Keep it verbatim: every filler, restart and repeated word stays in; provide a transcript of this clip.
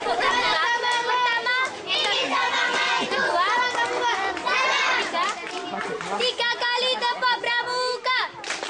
Pertama, kedua, tiga kali tepuk pramuka.